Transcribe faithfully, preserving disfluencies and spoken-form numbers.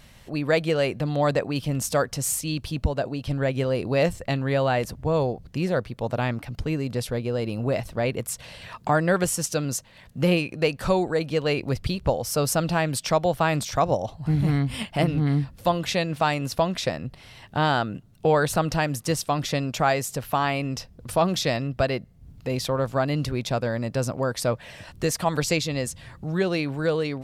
we regulate, the more that we can start to see people that we can regulate with and realize, whoa, these are people that I'm completely dysregulating with, right? It's our nervous systems, they they co-regulate with people. So sometimes trouble finds trouble mm-hmm. and mm-hmm. function finds function. Um, or sometimes dysfunction tries to find function, but it they sort of run into each other and it doesn't work. So this conversation is really, really,